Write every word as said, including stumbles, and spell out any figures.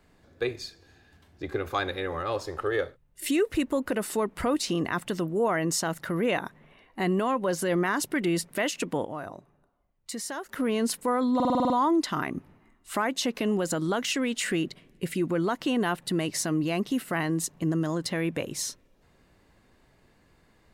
base. You couldn't find it anywhere else in Korea. Few people could afford protein after the war in South Korea, and nor was there mass-produced vegetable oil. To South Koreans for a long time, fried chicken was a luxury treat if you were lucky enough to make some Yankee friends in the military base.